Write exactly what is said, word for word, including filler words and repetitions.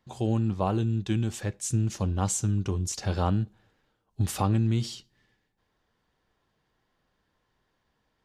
Kronen wallen dünne Fetzen von nassem Dunst heran, umfangen mich,